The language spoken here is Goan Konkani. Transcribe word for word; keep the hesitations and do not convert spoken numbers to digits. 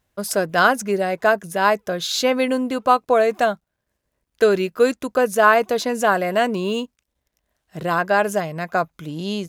हांव सदांच गिरायकाक जाय तश्शें विणून दिवपाक पळयतां, तरीकय तुका जाय तशें जालें ना न्ही? रागार जायनाका प्लीज.